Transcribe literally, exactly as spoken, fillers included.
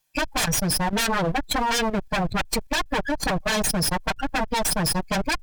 Kết quả xổ số bao gồm các trong môn được tường thuật trực tiếp từ các trường quay xổ số của các công ty xổ số kiến thức